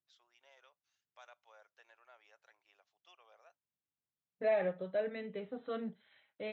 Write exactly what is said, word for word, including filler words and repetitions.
su dinero para poder tener una vida tranquila a futuro, ¿verdad? Claro, totalmente. Esos son, eh,